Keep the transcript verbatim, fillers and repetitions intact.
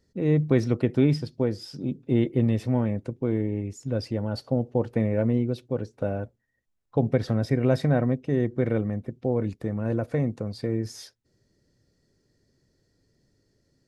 Eh, pues lo que tú dices, pues y- eh, en ese momento pues lo hacía más como por tener amigos, por estar con personas y relacionarme que pues realmente por el tema de la fe. Entonces,